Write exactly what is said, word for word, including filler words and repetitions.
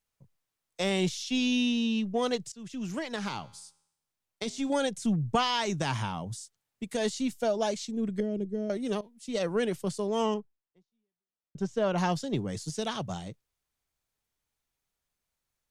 and she wanted to, she was renting a house, and she wanted to buy the house because she felt like she knew the girl, and the girl, you know, she had rented for so long to sell the house anyway. So said, I'll buy it.